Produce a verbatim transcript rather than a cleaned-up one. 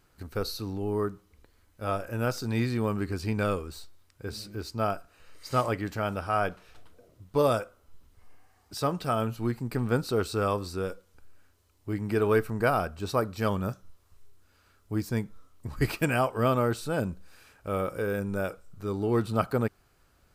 Confess to the Lord. Uh, and that's an easy one because he knows. It's mm-hmm. it's not it's not like you're trying to hide. But sometimes we can convince ourselves that we can get away from God. Just like Jonah, we think we can outrun our sin, uh, and that the Lord's not going to